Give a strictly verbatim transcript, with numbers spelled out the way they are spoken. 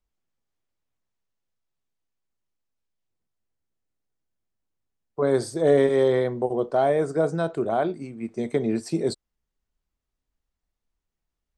Pues eh, en Bogotá es gas natural y, y tiene que venir, sí, es